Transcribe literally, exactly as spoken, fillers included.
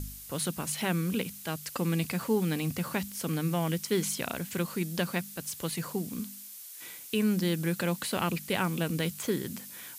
och så pass hemligt att kommunikationen inte skett som den vanligtvis gör för att skydda skeppets position. Indy brukar också alltid anlända i tid